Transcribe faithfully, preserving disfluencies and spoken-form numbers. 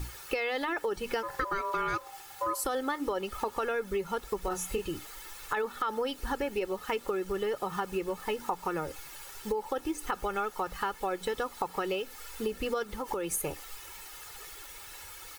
কেৰালাৰ অধিকাংশ বন্দৰত মুছলমান বণিকসকলৰ বৃহৎ উপস্থিতি আৰু সাময়িকভাৱে ব্যৱসায় কৰিবলৈ অহা ব্যৱসায়ীসকলৰ বসতি স্থাপনৰ কথা পৰ্যটকসকলে লিপিবদ্ধ কৰিছে।